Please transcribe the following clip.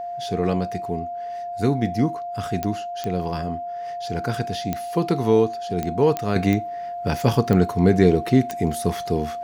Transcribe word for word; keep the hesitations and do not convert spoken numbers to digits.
של עולם התיקון. זהו בדיוק החידוש של אברהם, שלקח את השאיפות הגבוהות של הגיבור הטרגי, והפך אותם לקומדיה אלוקית עם סוף טוב.